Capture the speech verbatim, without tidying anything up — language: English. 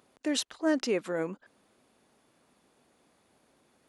There's plenty of room.